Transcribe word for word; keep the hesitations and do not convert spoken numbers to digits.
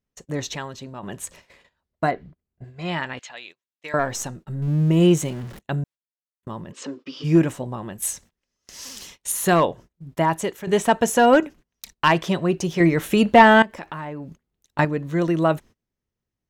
there's challenging moments. But man, I tell you, there are some amazing, amazing moments, some beautiful moments. So that's it for this episode. I can't wait to hear your feedback. I I would really love